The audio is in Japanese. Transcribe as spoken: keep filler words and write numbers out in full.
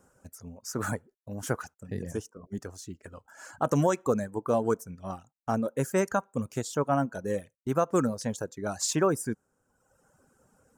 やつもすごい面白かったんで、ぜひとも見てほしいけど、あともう一個ね、僕が覚えてるのは、あの エフエー カップの決勝かなんかで、リバプールの選手たちが白いスーツ